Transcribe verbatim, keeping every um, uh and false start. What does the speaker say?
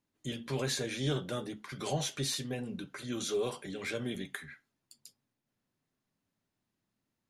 Il pourrait s'agir d'un des plus grands spécimens de pliosaures ayant jamais vécu.